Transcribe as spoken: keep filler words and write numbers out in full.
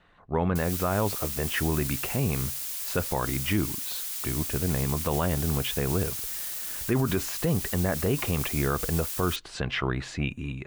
Roman exiles eventually became Sephardi Jews, due to the name of the land in which they lived. They were distinct in that they came to Europe in the first century C E,